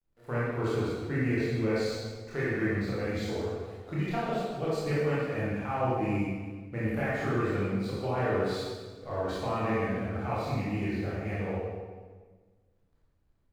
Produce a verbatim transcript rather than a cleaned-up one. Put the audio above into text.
versus previous U S trade agreements of any sort. Could you tell us what's different and how the manufacturers and suppliers are responding, and, and how C B P is going to handle